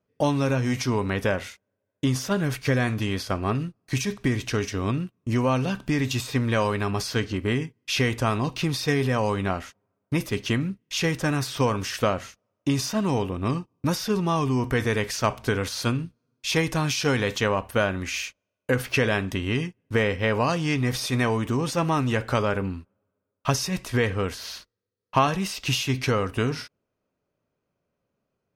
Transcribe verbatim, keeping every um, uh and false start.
onlara hücum eder. İnsan öfkelendiği zaman küçük bir çocuğun yuvarlak bir cisimle oynaması gibi şeytan o kimseyle oynar. Nitekim şeytana sormuşlar, İnsanoğlunu nasıl mağlup ederek saptırırsın? Şeytan şöyle cevap vermiş, öfkelendiği ve hevai nefsine uyduğu zaman yakalarım. Haset ve hırs. Haris kişi kördür,